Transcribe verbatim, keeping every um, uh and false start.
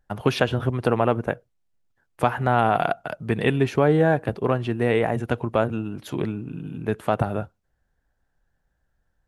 هنخش عشان خدمة العملاء بتاعي. فاحنا بنقل شوية، كانت اورنج اللي هي ايه عايزة تاكل بقى السوق اللي اتفتح ده.